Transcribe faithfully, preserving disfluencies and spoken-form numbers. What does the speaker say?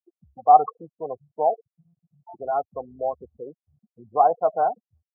about a teaspoon of salt. You can add some more to taste. And dry pepper.